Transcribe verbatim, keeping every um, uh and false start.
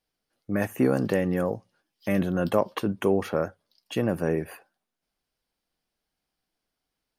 Matthew and Daniel, and an adopted daughter, Genevieve.